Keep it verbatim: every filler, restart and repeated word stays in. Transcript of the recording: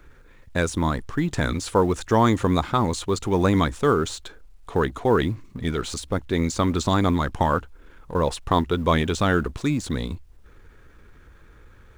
As my pretense for withdrawing from the house was to allay my thirst, Cory Cory, either suspecting some design on my part, or else prompted by a desire to please me,